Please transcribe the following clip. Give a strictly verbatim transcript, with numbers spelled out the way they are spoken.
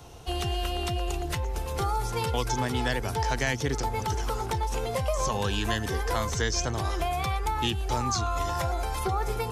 大人になれば輝けると思ってた。そういう夢見て完成したのは一般人ね。